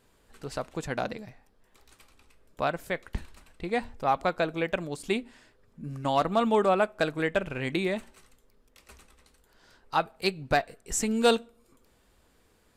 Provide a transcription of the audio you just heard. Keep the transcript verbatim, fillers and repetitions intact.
तो सब कुछ हटा देगा। परफेक्ट, ठीक है। तो आपका कैलकुलेटर मोस्टली नॉर्मल मोड वाला कैलकुलेटर रेडी है। अब एक सिंगल